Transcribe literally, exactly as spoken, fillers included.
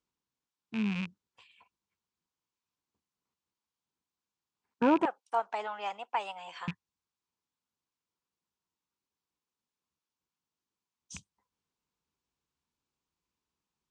อืม แล้วแบบตอนไปโรงเรียนนี่ไปยังไงคะ?